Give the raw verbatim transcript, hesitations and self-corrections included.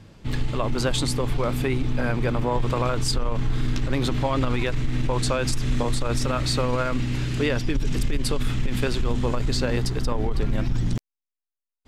A lot of possession stuff with our feet, um, getting involved with the lads. So I think it's important that we get both sides, to, both sides to that. So, um, but yeah, it's been it's been tough, been physical, but like I say, it's it's all worth it in the end.